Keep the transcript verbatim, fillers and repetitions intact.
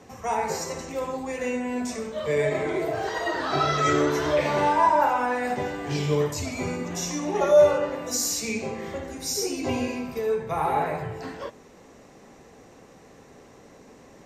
Price that you're willing to pay. You cry, your teeth chew up the sea, but you see me go by.